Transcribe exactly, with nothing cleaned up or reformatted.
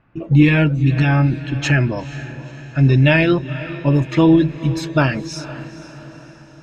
The earth began to tremble, and the Nile overflowed its banks.